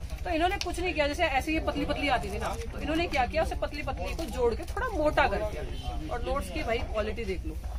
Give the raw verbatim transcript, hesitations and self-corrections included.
तो इन्होंने कुछ नहीं किया, जैसे ऐसे ये पतली पतली आती थी ना, तो इन्होंने क्या किया, उसे पतली पतली को जोड़ के थोड़ा मोटा कर दिया। और नोट्स की भाई क्वालिटी देख लो।